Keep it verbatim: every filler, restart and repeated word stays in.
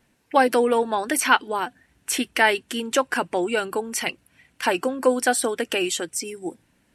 為道路網的策劃、設計、建築及保養工程提供高質素的技術支援